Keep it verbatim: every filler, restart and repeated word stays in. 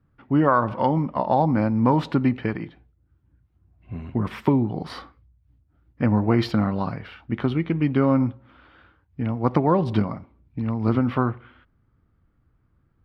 We are of all men most to be pitied. Hmm. We're fools, and we're wasting our life because we could be doing, you know, what the world's doing, you know, living for